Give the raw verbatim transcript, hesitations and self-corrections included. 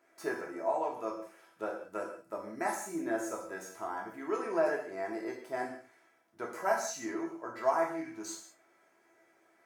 all of the, the, the, the messiness of this time, if you really let it in, it can depress you or drive you to despair.